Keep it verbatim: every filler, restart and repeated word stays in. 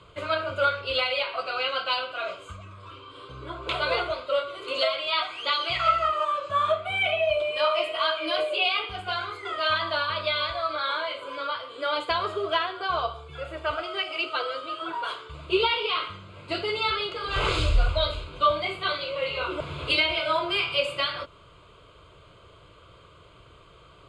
Toma el control, Hilaria, o te voy a matar otra vez. No puedo. Dame el control, Hilaria, dame el control. ¡Dame! No, está, no es cierto, estábamos jugando. Ah, ya, no mames. No, no estábamos jugando. Se está poniendo de gripa, no es mi culpa. Hilaria, yo tenía veinte dólares en mi cartón. ¿Dónde están, Hilaria? Hilaria, ¿dónde están?